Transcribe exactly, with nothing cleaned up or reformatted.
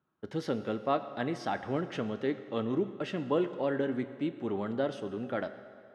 अर्थसंकल्पाक आनी सांठवण क्षमतेक अनुरूप अशें बल्क ऑर्डर विकपी पुरवणदार सोदून काडात.